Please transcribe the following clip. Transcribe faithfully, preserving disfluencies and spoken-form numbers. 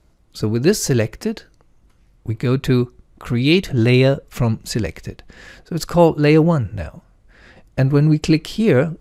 So with this selected, we go to create layer from selected. So it's called layer one now. And when we click here,